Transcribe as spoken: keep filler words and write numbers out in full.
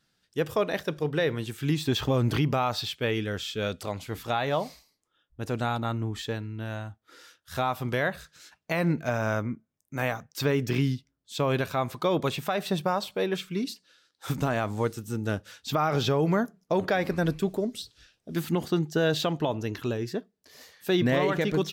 Je hebt gewoon echt een probleem, want je verliest dus gewoon drie basisspelers uh, transfervrij al. Met Onana, Noes en uh, Gravenberg. En um, nou ja, twee, drie zal je er gaan verkopen. Als je vijf, zes basisspelers verliest, nou ja, wordt het een uh, zware zomer. Ook kijkend naar de toekomst. Heb je vanochtend uh, Sam Planting gelezen? V P Pro nee, artikeltje